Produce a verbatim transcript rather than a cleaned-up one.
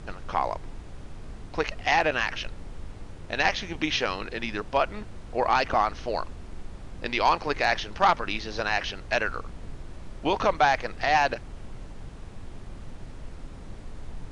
in a column. Click Add an Action. An action can be shown in either button or icon form. In the OnClick Action properties is an action editor. We'll come back and add